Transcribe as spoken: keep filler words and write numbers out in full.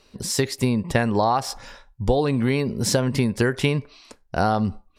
sixteen ten loss. Bowling Green, seventeen thirteen. Um,